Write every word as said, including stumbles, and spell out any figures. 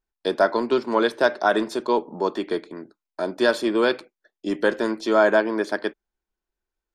Eta kontuz molestiak arintzeko botikekin, antiazidoek hipertentsioa eragin dezakete.